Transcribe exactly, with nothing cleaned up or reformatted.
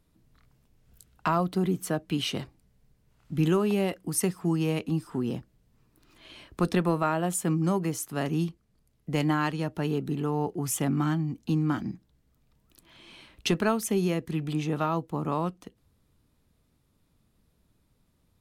Avtorica piše: Bilo je vse huje in huje. Potrebovala sem mnoge stvari, denarja pa je bilo vse manj in manj. Čeprav se je približeval porod,